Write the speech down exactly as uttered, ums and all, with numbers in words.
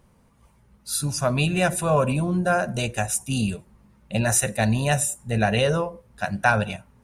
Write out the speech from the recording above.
Su familia fue oriunda de Castillo, en las cercanías de Laredo, Cantabria.